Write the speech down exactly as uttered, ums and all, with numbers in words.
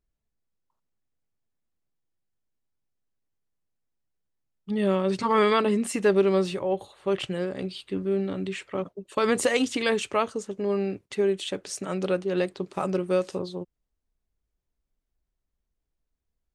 Ja, also ich glaube, wenn man da hinzieht, da würde man sich auch voll schnell eigentlich gewöhnen an die Sprache. Vor allem, wenn es ja eigentlich die gleiche Sprache ist, halt nur ein theoretisch ein bisschen anderer Dialekt und ein paar andere Wörter so.